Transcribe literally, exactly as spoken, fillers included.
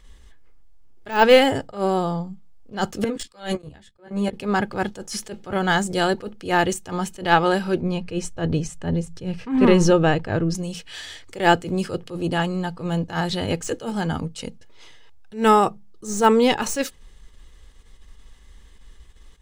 Právě o, na tvém školení a školení Jirky Markvarta, co jste pro nás dělali pod PRistama, jste dávali hodně case studies, tady z těch mm. krizovek a různých kreativních odpovídání na komentáře. Jak se tohle naučit? No, za mě asi v